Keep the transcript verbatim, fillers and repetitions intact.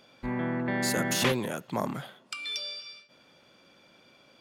Сообщение от мамы.